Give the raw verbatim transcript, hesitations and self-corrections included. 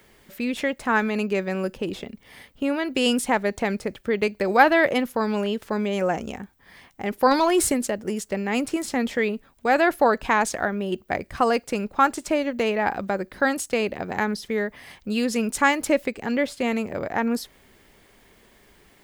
future time in a given location. Human beings have attempted to predict the weather informally for millennia. And formally, since at least the nineteenth century, weather forecasts are made by collecting quantitative data about the current state of the atmosphere and using scientific understanding of atmosphere